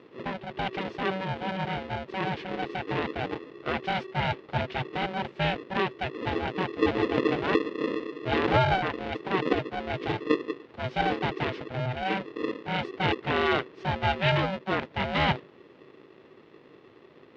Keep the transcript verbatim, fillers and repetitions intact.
pentru tot ce înseamnă vânere înălțare și învățătate. Acest concepte vor fi practic dezvoltate de către privat, iar rolul administrației publice, Consiliul Județean și Primăria, este ca să devină un partener